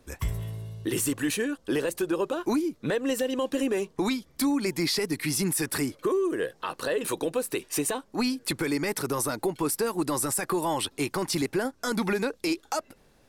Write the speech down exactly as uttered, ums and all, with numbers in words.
Les épluchures? Les restes de repas? Oui. Même les aliments périmés? Oui, tous les déchets de cuisine se trient. Cool. Après, il faut composter, c'est ça? Oui, tu peux les mettre dans un composteur ou dans un sac orange. Et quand il est plein, un double nœud et hop!